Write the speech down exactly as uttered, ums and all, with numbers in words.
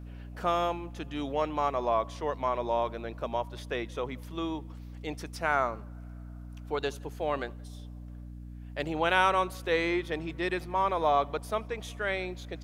come to do one monologue, short monologue, and then come off the stage. So he flew into town for this performance. And he went out on stage and he did his monologue, but something strange continued.